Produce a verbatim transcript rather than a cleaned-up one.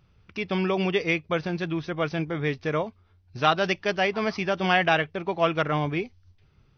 कि तुम लोग मुझे एक पर्सन से दूसरे पर्सन पे भेजते रहो। ज्यादा दिक्कत आई तो मैं सीधा तुम्हारे डायरेक्टर को कॉल कर रहा हूँ अभी।